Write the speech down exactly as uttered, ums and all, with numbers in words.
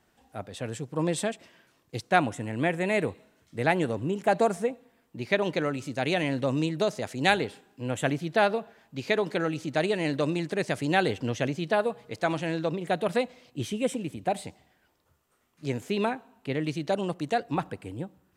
a pesar de sus promesas. Estamos en el mes de enero del año dos mil catorce, dijeron que lo licitarían en el dos mil doce, a finales no se ha licitado, dijeron que lo licitarían en el dos mil trece, a finales no se ha licitado, estamos en el dos mil catorce y sigue sin licitarse. Y encima quieren licitar un hospital más pequeño.